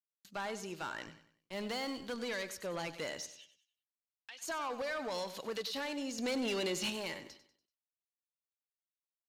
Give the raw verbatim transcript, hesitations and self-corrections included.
by Zevon. And then the lyrics go like this. I saw a werewolf with a Chinese menu in his hand.